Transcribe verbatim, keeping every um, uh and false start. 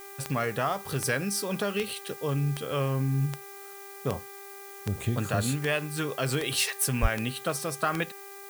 erstmal da, Präsenzunterricht und ähm, ja. Okay, und krass. Dann werden sie, also ich schätze mal nicht, dass das damit